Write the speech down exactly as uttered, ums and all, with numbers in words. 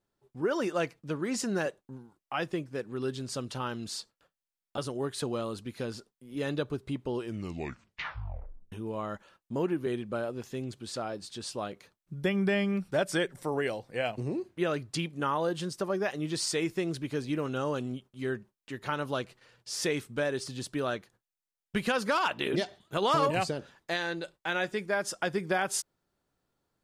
really, like, the reason that I think that religion sometimes doesn't work so well is because you end up with people in the, like, who are motivated by other things besides just, like... Ding, ding. That's it, for real. Yeah. Mm-hmm. Yeah, like, deep knowledge and stuff like that, and you just say things because you don't know, and you're, you're kind of, like, safe bet is to just be like, because God, dude. Yeah. Hello. one hundred percent. And, and I think that's, I think that's,